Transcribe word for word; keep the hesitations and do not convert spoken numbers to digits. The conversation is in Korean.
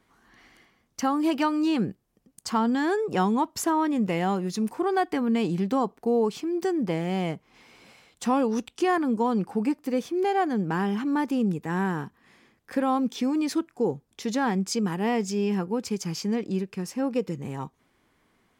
정혜경님, 저는 영업사원인데요. 요즘 코로나 때문에 일도 없고 힘든데 절 웃게 하는 건 고객들의 힘내라는 말 한마디입니다. 그럼 기운이 솟고 주저앉지 말아야지 하고 제 자신을 일으켜 세우게 되네요.